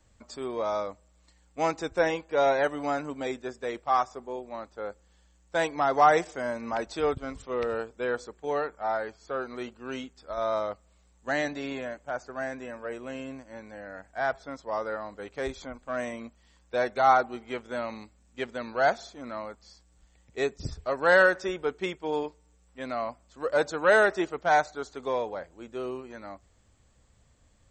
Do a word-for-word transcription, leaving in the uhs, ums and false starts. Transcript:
To uh, want to thank uh, everyone who made this day possible. Want to thank my wife and my children for their support. I certainly greet uh, Randy and Pastor Randy and Raylene in their absence while they're on vacation, praying that God would give them give them rest. You know, it's it's a rarity, but people, you know, it's, it's a rarity for pastors to go away. We do, you know.